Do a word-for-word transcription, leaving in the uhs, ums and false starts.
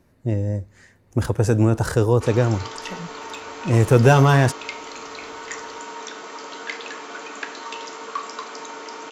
את מחפשת דמויות אחרות לגמרי. כן. תודה, מאיה.